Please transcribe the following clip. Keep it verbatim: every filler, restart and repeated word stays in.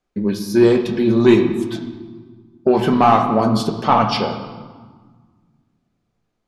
It was there to be lived, or to mark one's departure.